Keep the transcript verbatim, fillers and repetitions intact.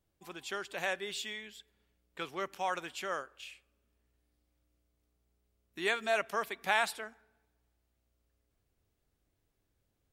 for the church to have issues? Because we're part of the church. Have you ever met a perfect pastor?